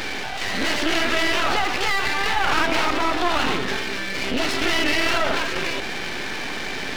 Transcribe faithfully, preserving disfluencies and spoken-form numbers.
Let's live it up. Let's live it up. I got my money. Let's spin it up.